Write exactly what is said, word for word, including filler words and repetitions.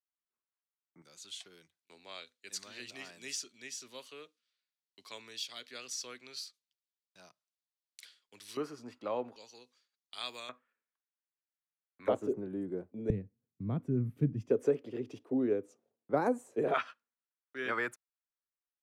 Das ist schön. Normal. Jetzt kriege ich nicht, nächste, nächste Woche bekomme ich Halbjahreszeugnis. Ja. Und du wirst es nicht glauben, Rocho, aber das ist eine Lüge. Nee. Mathe finde ich tatsächlich richtig cool jetzt. Was? Ja. Ja, aber jetzt